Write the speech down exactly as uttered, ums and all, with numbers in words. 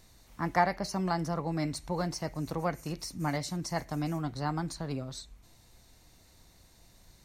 Encara que semblants arguments puguen ser controvertits, mereixen certament un examen seriós.